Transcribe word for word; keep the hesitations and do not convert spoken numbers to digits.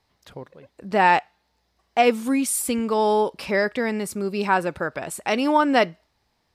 Totally. That every single character in this movie has a purpose. Anyone that